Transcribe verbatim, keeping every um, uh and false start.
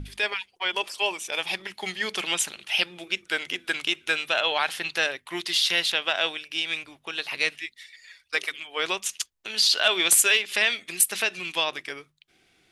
مش بتابع الموبايلات خالص. انا بحب الكمبيوتر مثلا، بحبه جدا جدا جدا بقى، وعارف انت كروت الشاشة بقى والجيمنج وكل الحاجات دي. لكن الموبايلات مش قوي، بس ايه فاهم، بنستفاد من بعض كده.